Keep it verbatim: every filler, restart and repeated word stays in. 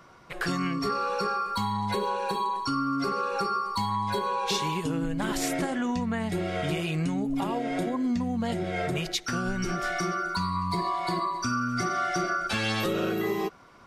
Când și în asta lume ei nu au un nume nici când.